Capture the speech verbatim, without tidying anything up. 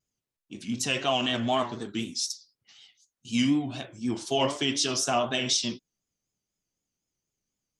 If you take on that mark of the beast, you, you forfeit your salvation